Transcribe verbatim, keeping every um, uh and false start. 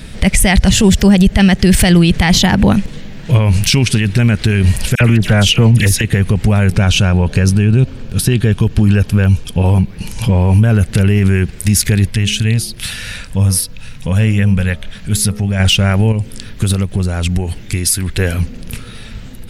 szert a Sóstóhegyi temető felújításából. A Sóstóhegyi temető felújítása egy székelykapu állításával kezdődött. A székelykapu, illetve a, a mellette lévő díszkerítés rész az a helyi emberek összefogásával, közalakozásból készült el.